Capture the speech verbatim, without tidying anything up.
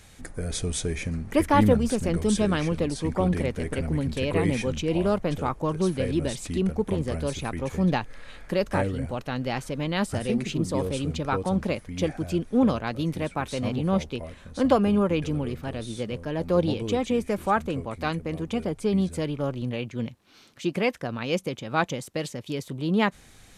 Cred că ar trebui să se întâmple mai multe lucruri concrete, precum încheierea negocierilor pentru acordul de liber schimb cuprinzător și aprofundat. Cred că ar fi important de asemenea să reușim să oferim ceva concret, cel puțin unora dintre partenerii noștri, în domeniul regimului fără vize de călătorie, ceea ce este foarte important pentru cetățenii țărilor din regiune. Și cred că mai este ceva ce sper să fie subliniat.